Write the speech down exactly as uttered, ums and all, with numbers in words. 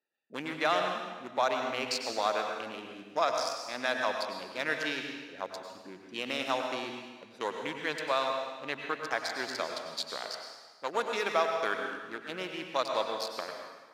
When you're young, your body makes a lot of N A D plus, and that helps you make energy, it helps you keep your D N A healthy, absorb nutrients well, and it protects your cells from stress. But what do you get about thirty? Your N A D plus levels start